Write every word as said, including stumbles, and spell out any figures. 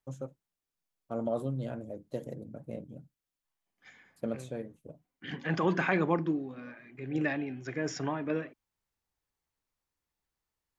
اتناشر على ما أظن يعني هيتاخد المكان يعني زي ما أنت آه، شايف يعني. انت قلت حاجه برضو آه، جميله، يعني إن الذكاء الصناعي بدا